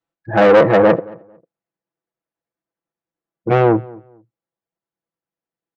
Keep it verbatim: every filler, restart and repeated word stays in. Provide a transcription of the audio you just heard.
Hay đấy, hay đấy. Ừm.